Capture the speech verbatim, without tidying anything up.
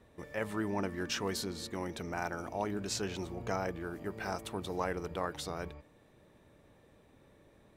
Every one of your choices is going to matter. All your decisions will guide your, your path towards the light or the dark side.